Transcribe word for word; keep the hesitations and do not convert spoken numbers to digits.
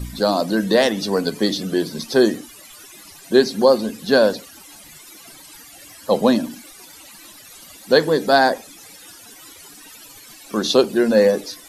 jobs. Their daddies were in the fishing business too. This wasn't just a whim. They went back, forsook their nets,